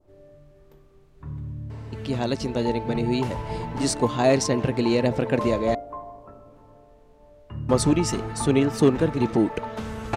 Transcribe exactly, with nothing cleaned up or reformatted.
की हालत चिंताजनक बनी हुई है, जिसको हायर सेंटर के लिए रेफर कर दिया गया। मसूरी से सुनील सोनकर की रिपोर्ट।